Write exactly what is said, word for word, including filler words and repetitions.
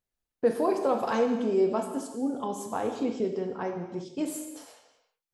Bevor ich darauf eingehe, was das Unausweichliche denn eigentlich ist,